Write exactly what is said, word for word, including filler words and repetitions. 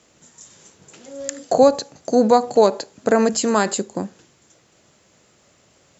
кот кубокот про математику